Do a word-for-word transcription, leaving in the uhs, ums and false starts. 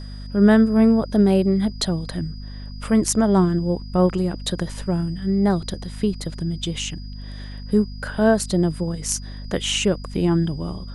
Remembering what the maiden had told him, Prince Milan walked boldly up to the throne and knelt at the feet of the magician, who cursed in a voice that shook the underworld.